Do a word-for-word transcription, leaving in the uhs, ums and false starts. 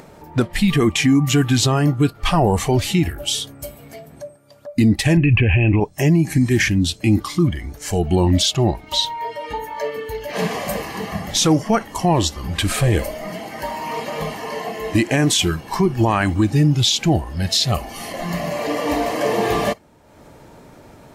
The pitot tubes are designed with powerful heaters, intended to handle any conditions, including full-blown storms. So what caused them to fail? The answer could lie within the storm itself.